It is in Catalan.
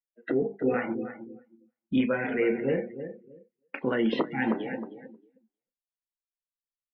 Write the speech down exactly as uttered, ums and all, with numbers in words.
Blai i va rebre la Hispània.